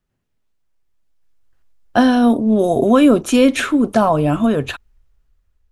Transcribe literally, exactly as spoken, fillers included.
呃，我我有接触到，然后有尝